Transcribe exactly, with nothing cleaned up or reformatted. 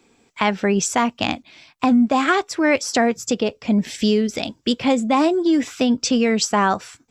every second. And that's where it starts to get confusing, because then you think to yourself,